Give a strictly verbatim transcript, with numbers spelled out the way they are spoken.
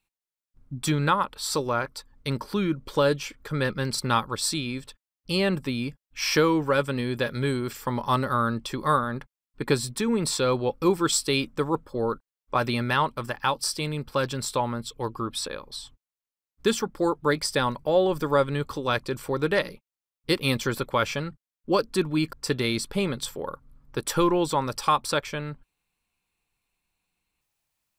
Do not select Include Pledge Commitments Not Received and the Show Revenue That Moved from Unearned to Earned, because doing so will overstate the report by the amount of the outstanding pledge installments or group sales. This report breaks down all of the revenue collected for the day. It answers the question, what did we collect today's payments for? The totals on the top section